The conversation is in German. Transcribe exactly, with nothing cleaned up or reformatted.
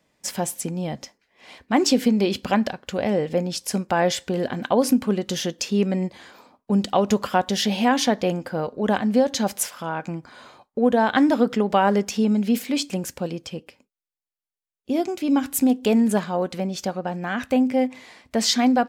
fasziniert. Manche finde ich brandaktuell, wenn ich zum Beispiel an außenpolitische Themen und autokratische Herrscher denke oder an Wirtschaftsfragen oder andere globale Themen wie Flüchtlingspolitik. Irgendwie macht's mir Gänsehaut, wenn ich darüber nachdenke, dass scheinbar